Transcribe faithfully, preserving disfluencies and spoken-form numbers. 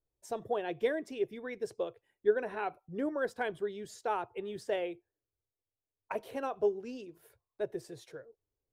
some point, I guarantee if you read this book, you're going to have numerous times where you stop and you say, I cannot believe that this is true.